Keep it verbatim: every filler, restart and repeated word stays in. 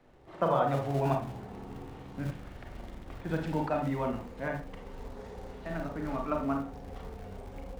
tabanya vuma kita cinggo kambiwan eh enak ngapain nyong aklak man